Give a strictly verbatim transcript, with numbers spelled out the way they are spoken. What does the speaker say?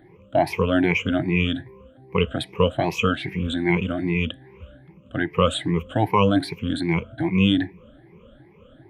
Phosphor Awareness we don't need. Buddy Press Profile Search, if you're using that, you don't need. Buddy Press Remove Profile Links, if you're using that, don't need.